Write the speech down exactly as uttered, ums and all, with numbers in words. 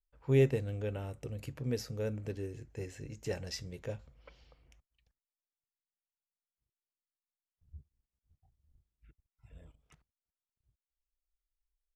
후회되는 거나 또는 기쁨의 순간들에 대해서 있지 않으십니까?